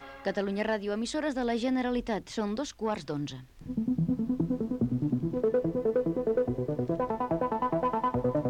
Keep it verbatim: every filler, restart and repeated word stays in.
Catalunya Ràdio, emissores de la Generalitat. Són dos quarts d'onze.